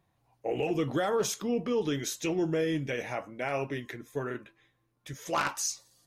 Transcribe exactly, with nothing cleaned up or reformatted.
Although the grammar school buildings still remain, they have now been converted to flats.